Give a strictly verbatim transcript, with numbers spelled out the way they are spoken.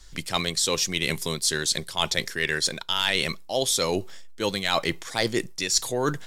becoming social media influencers and content creators. And I am also building out a private Discord